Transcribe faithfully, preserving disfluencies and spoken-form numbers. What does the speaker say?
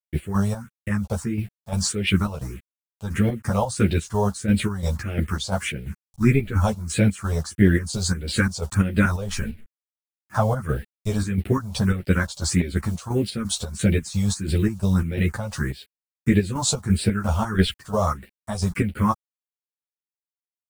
euphoria, empathy, and sociability. The drug can also distort sensory and time perception, leading to heightened sensory experiences and a sense of time dilation. However, it is important to note that ecstasy is a controlled substance and its use is illegal in many countries. It is also considered a high-risk drug, as it can cause